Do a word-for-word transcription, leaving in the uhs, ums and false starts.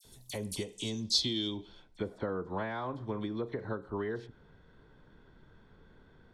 and get into the third round. When we look at her career,